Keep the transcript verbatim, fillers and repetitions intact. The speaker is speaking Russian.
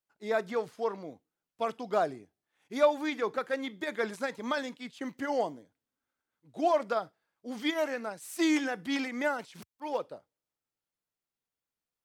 и одел форму Португалии. И я увидел, как они бегали, знаете, маленькие чемпионы. Гордо, уверенно, сильно били мяч в ворота.